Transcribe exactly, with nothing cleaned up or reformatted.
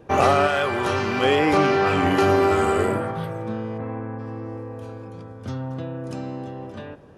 I will make you hurt.